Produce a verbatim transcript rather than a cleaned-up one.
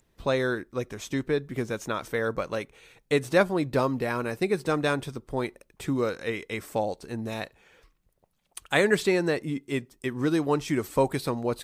player, like they're stupid, because that's not fair, but like it's definitely dumbed down. I think it's dumbed down to the point to a, a, a fault, in that I understand that you, it it really wants you to focus on what's